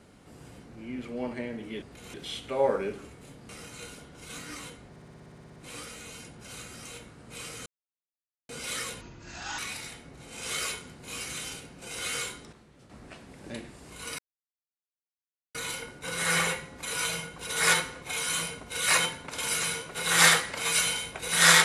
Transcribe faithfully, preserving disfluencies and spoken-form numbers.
Use one hand to get it started.